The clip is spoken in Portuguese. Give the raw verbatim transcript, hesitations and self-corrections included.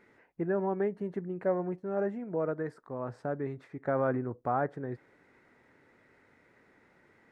E normalmente a gente brincava muito na hora de ir embora da escola, sabe? A gente ficava ali no pátio, né?